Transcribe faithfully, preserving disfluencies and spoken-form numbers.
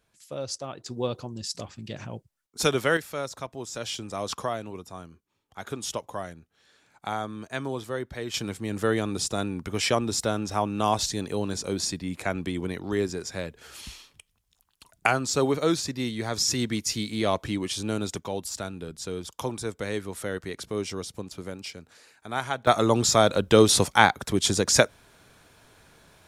first started to work on this stuff and get help? So the very first couple of sessions, I was crying all the time. I couldn't stop crying. Um, Emma was very patient with me and very understanding, because she understands how nasty an illness O C D can be when it rears its head. And so with O C D, you have C B T E R P, which is known as the gold standard. So it's cognitive behavioral therapy, exposure response prevention. And I had that alongside a dose of ACT, which is accept